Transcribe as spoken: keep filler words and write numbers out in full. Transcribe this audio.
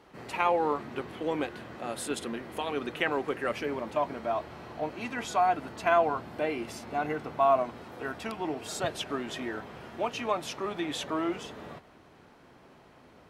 tower deployment uh, system. Follow me with the camera real quick here, I'll show you what I'm talking about. On either side of the tower base, down here at the bottom, there are two little set screws here. Once you unscrew these screws,